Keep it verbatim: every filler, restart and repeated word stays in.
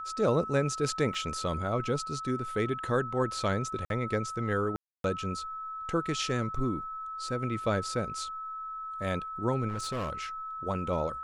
Still, it lends distinction somehow, just as do the faded cardboard signs that hang against the mirror with legends, Turkish shampoo, seventy-five cents, and Roman massage, one dollar.